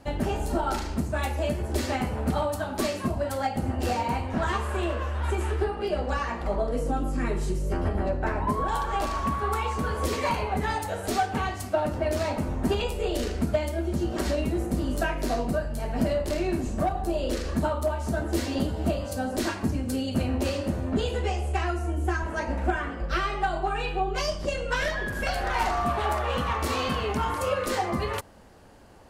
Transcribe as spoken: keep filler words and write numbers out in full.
A piss pop, subscribe Taylor to the fan. Always on Facebook with her legs in the air. Classic. Sister could be a wag, although this one time she was sick in her bag. Lovely. The way she looks today, we're not just to look at, she's got to be away. Dizzy. There's nothing she can lose. Tease back home, but never her booze. Rugby. Pop watched on T V. H knows the fact to leave him be. He's a bit scouse and sounds like a crank. I'm not worried, we'll make him man. Finger. We'll be a me. We'll see you.